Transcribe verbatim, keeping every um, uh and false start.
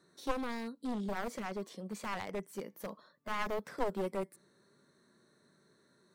天呢一聊起来就停不下来的节奏，大家都特别的